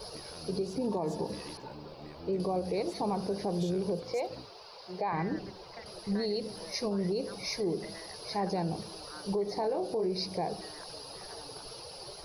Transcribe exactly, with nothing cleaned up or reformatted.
এটি একটি গল্প। এই গল্পের সমার্থক শব্দগুলি হচ্ছে গান, গীত, সঙ্গীত, সুর, সাজানো, গোছালো, পরিষ্কার।